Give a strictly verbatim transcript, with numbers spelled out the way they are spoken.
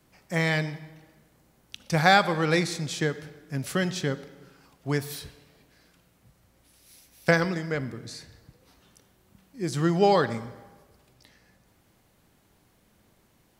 And to have a relationship and friendship with family members is rewarding.